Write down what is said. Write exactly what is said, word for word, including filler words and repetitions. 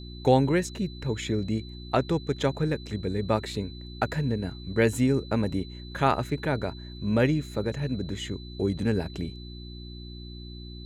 ꯀꯪꯒ꯭ꯔꯦꯁꯀꯤ ꯊꯧꯁꯤꯜꯗꯤ ꯑꯇꯣꯞꯄ ꯆꯥꯎꯈꯠꯂꯛꯂꯤꯕ ꯂꯩꯕꯥꯛꯁꯤꯡ, ꯑꯈꯟꯅꯅ ꯕ꯭ꯔꯥꯖꯤꯜ ꯑꯃꯗꯤ ꯈꯥ ꯑꯐ꯭ꯔꯤꯀꯥꯒ ꯃꯔꯤ ꯐꯒꯠꯍꯟꯕꯗꯨꯁꯨ ꯑꯣꯏꯗꯨꯅ ꯂꯥꯛꯂꯤ꯫